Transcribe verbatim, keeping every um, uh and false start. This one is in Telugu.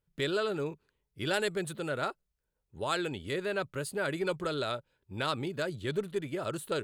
పిల్లలను ఇలానే పెంచుతున్నారా? వాళ్ళను ఏదైనా ప్రశ్న అడిగినప్పుడల్లా నా మీద ఎదురుతిరిగి అరుస్తారు.